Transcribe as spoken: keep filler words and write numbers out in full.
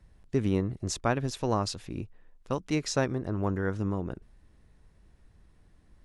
Vivian, in spite of his philosophy, felt the excitement and wonder of the moment.